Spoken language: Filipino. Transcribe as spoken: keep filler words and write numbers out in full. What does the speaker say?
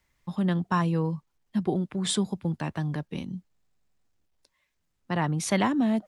Ako ng payo na buong puso ko pong tatanggapin. Maraming salamat.